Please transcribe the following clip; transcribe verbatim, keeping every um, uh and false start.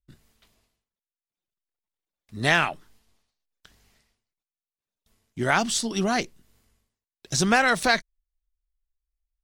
Now, you're absolutely right. As a matter of fact,